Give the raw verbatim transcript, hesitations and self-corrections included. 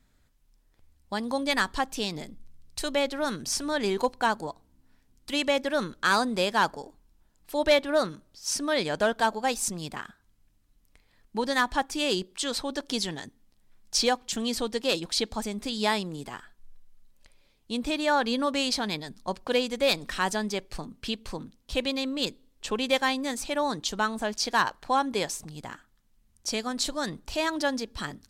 완공된 아파트에는 투 베드룸 이십칠 가구, 쓰리 베드룸 구십사 가구, 사 베드룸 이십팔 가구가 있습니다. 모든 아파트의 입주 소득 기준은 지역 중위소득의 육십 퍼센트 이하입니다. 인테리어 리노베이션에는 업그레이드된 가전제품, 비품, 캐비넷 및 조리대가 있는 새로운 주방 설치가 포함되었습니다. 재건축은 태양전지판,